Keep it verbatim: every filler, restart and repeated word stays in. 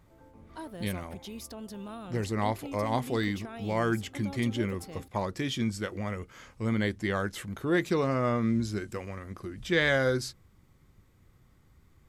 Others you know, are produced on demand, there's an, awful, an awfully large contingent of, of politicians that want to eliminate the arts from curriculums, that don't want to include jazz.